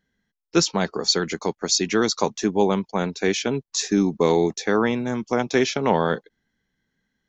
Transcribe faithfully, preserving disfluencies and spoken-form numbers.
This microsurgical procedure is called tubal implantation, tuboterine implantation, or